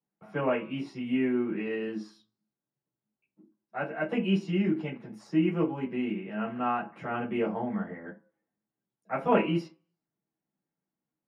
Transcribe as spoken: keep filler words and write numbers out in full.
I feel like E C U is I, th- I think E C U can conceivably be, and I'm not trying to be a homer here. I feel like E C U